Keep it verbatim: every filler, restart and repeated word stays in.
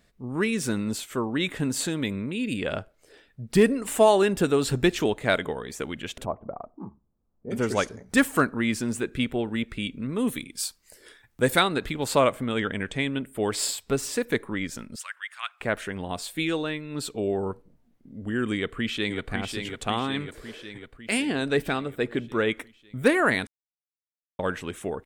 reasons for reconsuming media didn't fall into those habitual categories that we just talked about. Hmm. There's like different reasons that people repeat movies. They found that people sought out familiar entertainment for specific reasons, like recapturing lost feelings or weirdly appreciating the passage of time. And they found that they could break their answer largely for